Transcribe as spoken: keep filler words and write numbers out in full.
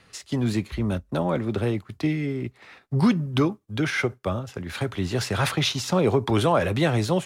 ce qui nous écrit maintenant. Elle voudrait écouter Goutte d'eau de Chopin. Ça lui ferait plaisir. C'est rafraîchissant et reposant. Elle a bien raison.